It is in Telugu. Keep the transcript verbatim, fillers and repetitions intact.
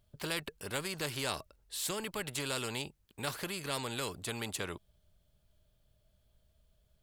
అథ్లెట్ రవి దహియా సోనిపట్ జిల్లాలోని నహ్రీ గ్రామంలో జన్మించారు.